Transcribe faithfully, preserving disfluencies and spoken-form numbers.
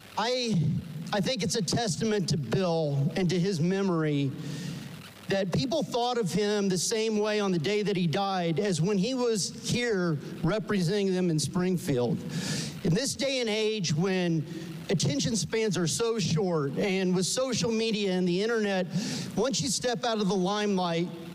I, I think it's a testament to Bill and to his memory that people thought of him the same way on the day that he died as when he was here representing them in Springfield. In this day and age when attention spans are so short, and with social media and the internet, once you step out of the limelight,